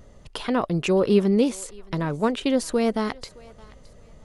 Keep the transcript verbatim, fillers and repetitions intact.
I cannot endure even this, and I want you to swear that